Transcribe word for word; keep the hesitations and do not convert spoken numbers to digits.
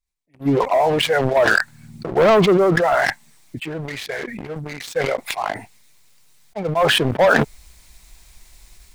and you will always have water. The wells will go dry, but you'll be set, you'll be set up fine. And the most important